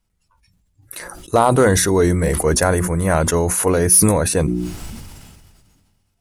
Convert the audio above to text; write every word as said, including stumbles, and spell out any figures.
拉顿是位于美国加利福尼亚州弗雷斯诺县的一个非建制地区。